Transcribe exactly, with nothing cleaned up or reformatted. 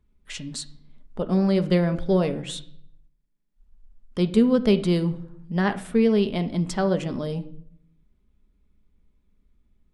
actions, but only of their employers. They do what they do, not freely and intelligently,